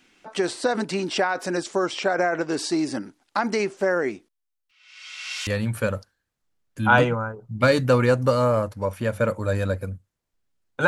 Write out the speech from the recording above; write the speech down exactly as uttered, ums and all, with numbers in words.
Just seventeen shots in his first shutout of the season. I'm Dave Ferry. يعني مين فرق؟ ايوه ايوه باقي الدوريات بقى تبقى فيها فرق قليلة كده.